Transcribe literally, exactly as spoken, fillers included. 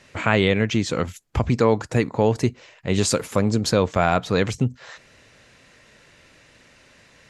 high energy, sort of puppy dog type quality, and he just sort of flings himself at absolutely everything.